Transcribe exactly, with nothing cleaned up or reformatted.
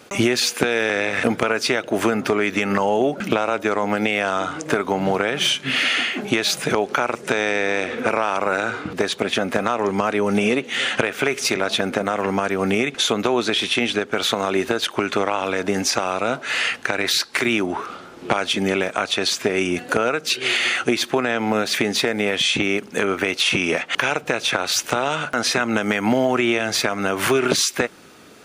Este Împărăția Cuvântului din nou la Radio România Târgu Mureș. Este o carte rară despre centenarul Marii Uniri, reflexii la centenarul Marii Uniri. Sunt douăzeci și cinci de personalități culturale din țară care scriu paginile acestei cărți, îi spunem sfințenie și vecie. Cartea aceasta înseamnă memorie, înseamnă vârste.